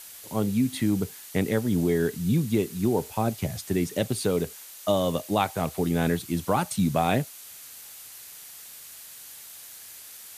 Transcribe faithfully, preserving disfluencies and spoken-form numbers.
on YouTube and everywhere you get your podcast. Today's episode of Locked On forty-niners is brought to you by